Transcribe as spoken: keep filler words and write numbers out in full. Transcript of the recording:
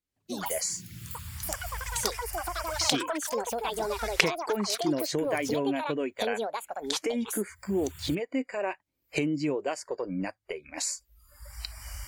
いいです。し、結婚式の招待状が届いたら、着ていく服を決めてから返事を出すことになっています。